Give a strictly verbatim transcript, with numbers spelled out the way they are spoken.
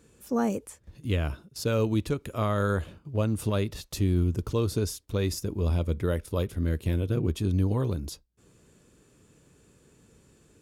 flights. Yeah. So we took our one flight to the closest place that will have a direct flight from Air Canada, which is New Orleans.